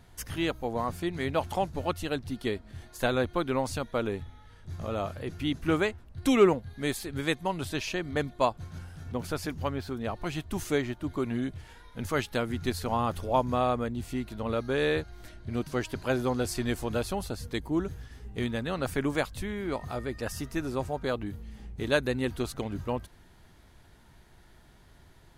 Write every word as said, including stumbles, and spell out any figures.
Inscrire pour voir un film et une heure trente pour retirer le ticket. C'était à l'époque de l'ancien palais. Voilà. Et puis il pleuvait tout le long, mais mes vêtements ne séchaient même pas. Donc ça c'est le premier souvenir. Après j'ai tout fait, j'ai tout connu. Une fois j'étais invité sur un trois-mâts magnifique dans la baie. Une autre fois j'étais président de la Ciné Fondation, ça c'était cool. Et une année on a fait l'ouverture avec la Cité des Enfants Perdus. Et là Daniel Toscan du Plante.